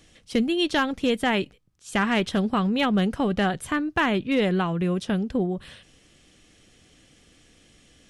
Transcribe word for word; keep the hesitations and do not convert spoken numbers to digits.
选定一张贴在霞海城隍庙门口的参拜月老流程图，